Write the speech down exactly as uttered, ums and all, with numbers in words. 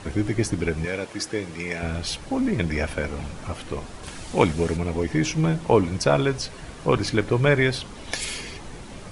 Βρεθείτε και στην πρεμιέρα της ταινίας. Πολύ ενδιαφέρον αυτό. Όλοι μπορούμε να βοηθήσουμε. Όλοι in challenge. Όλες οι λεπτομέρειες